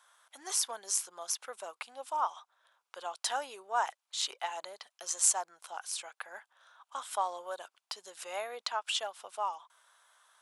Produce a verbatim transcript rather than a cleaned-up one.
And this one is the most provoking of all. But I'll tell you what," she added, as a sudden thought struck her, "I'll follow it up to the very top shelf of all.